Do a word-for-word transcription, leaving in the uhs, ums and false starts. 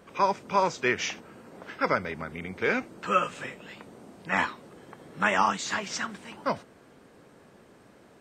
Half past-ish. Have I made my meaning clear? Perfectly. Now, may I say something? Oh.